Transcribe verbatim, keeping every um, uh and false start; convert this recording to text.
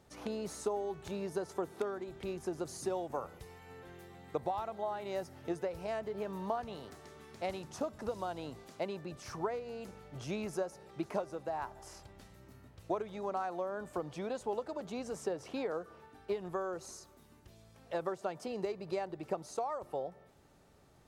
He sold Jesus for thirty pieces of silver. The bottom line is, is they handed him money, and he took the money, and he betrayed Jesus because of that. What do you and I learn from Judas? Well, look at what Jesus says here in verse, uh, verse nineteen. They began to become sorrowful,